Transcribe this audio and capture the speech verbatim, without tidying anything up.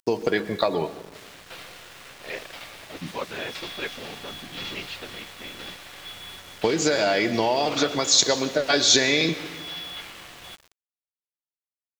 sofrer com calor. É, o foda é sofrer com o tanto de gente também que tem, né? Pois é, aí nove já começa a chegar muita gente.